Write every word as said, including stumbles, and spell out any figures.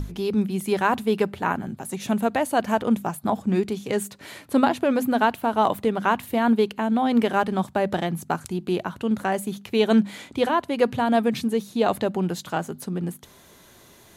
geben, wie sie Radwege planen, was sich schon verbessert hat und was noch nötig ist. Zum Beispiel müssen Radfahrer auf dem Radfernweg R neun gerade noch bei Brenzbach die B achtunddreißig queren. Die Radwegeplaner wünschen sich hier auf der Bundesstraße zumindest